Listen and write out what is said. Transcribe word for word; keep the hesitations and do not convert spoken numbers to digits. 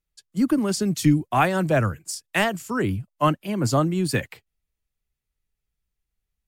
you can listen to Eye on Veterans ad-free on Amazon Music.